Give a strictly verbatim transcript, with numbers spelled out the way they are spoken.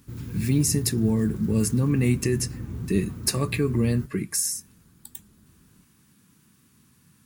Vincent Ward was nominated the Tokyo Grand Prix.